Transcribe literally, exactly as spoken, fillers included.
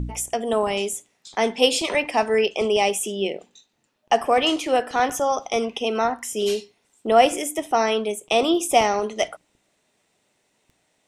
of noise on patient recovery in the I C U. According to a consult in K-Moxie, noise is defined as any sound that